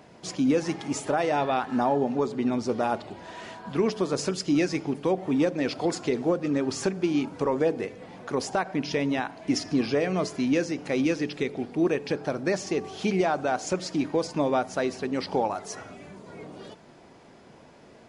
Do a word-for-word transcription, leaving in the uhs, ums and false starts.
Srpski jezik istrajava na ovom ozbiljnom zadatku. Društvo za srpski jezik u toku jedne školske godine u Srbiji provede kroz takmičenja iz književnosti, jezika i jezičke kulture četrdeset hiljada srpskih osnovaca i srednjoškolaca.